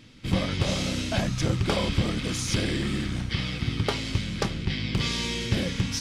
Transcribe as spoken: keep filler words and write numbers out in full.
Murder and took over the scene.